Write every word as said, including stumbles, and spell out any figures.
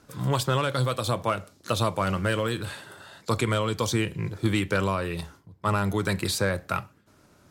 Mun mielestä meillä oli aika hyvä tasapaino. tasapaino. Meillä oli, toki meillä oli tosi hyviä pelaajia, mutta mä näen kuitenkin se, että